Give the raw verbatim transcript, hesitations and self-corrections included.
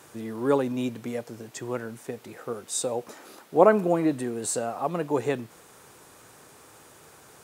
You really need to be up to the two hundred fifty hertz. So what I'm going to do is uh, I'm going to go ahead and